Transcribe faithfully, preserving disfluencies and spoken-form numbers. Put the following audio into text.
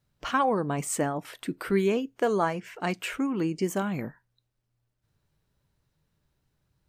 power myself to create the life I truly desire.